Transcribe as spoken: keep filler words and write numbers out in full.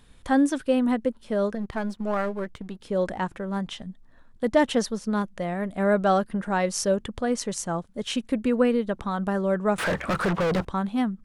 Tons of game had been killed, and tons more were to be killed after luncheon. The Duchess was not there, and Arabella contrived so to place herself that she could be waited upon by Lord Rufford, or could wait upon him.